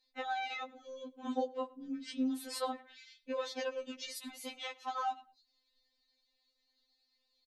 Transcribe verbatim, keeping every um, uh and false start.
Ela era com uma roupa com um acessório. Eu acho que era produtíssimo, não sei quem é que falava.